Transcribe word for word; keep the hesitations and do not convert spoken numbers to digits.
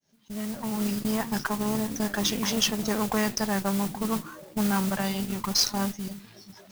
Gen Uwinnie akaba yaratakaje ijisho rye ubwo yataraga amakuru mu ntambara ya Yugoslavia